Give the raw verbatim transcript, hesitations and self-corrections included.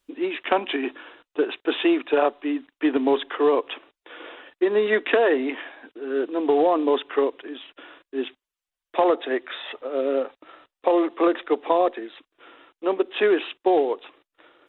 each country that's perceived to have be, be the most corrupt. In the U K, uh, number one most corrupt is is politics, uh, pol- political parties. Number two is sport.